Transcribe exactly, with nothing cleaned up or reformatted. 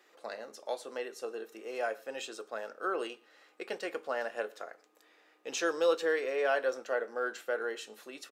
plans also made it so that if the A I finishes a plan early, it can take a plan ahead of time. Ensure military A I doesn't try to merge Federation fleets